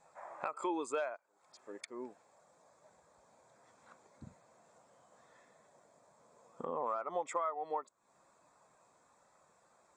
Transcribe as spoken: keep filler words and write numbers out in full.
How cool is that? It's pretty cool. All right, I'm gonna try it one more time.